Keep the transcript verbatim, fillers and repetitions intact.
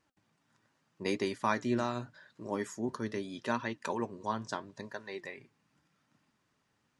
你哋快啲啦!外父佢哋而家喺九龍灣站等緊你哋